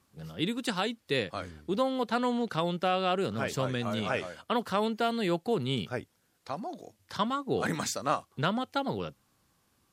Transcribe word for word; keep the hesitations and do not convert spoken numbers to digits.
入り口入って、はい、うどんを頼むカウンターがあるよね、はい、正面に、はいはいはい。あのカウンターの横に、はい、卵卵ありましたな。生卵だ。